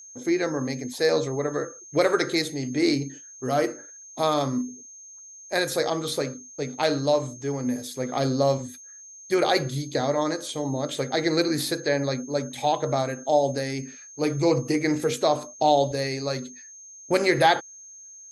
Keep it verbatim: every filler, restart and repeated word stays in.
freedom or making sales or whatever, whatever the case may be, right? Um, and it's like, I'm just like, like, I love doing this. Like, I love, dude, I geek out on it so much. Like, I can literally sit there and like, like talk about it all day, like go digging for stuff all day. Like when you're that